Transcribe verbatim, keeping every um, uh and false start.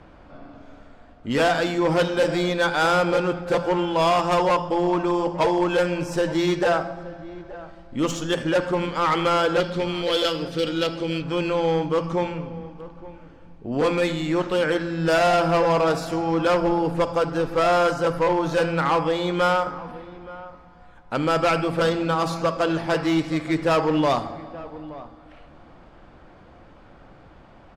يا أيها الذين آمنوا اتقوا الله وقولوا قولا سديدا يصلح لكم أعمالكم ويغفر لكم ذنوبكم ومن يطع الله ورسوله فقد فاز فوزا عظيما. أما بعد، فإن أصدق الحديث كتاب الله،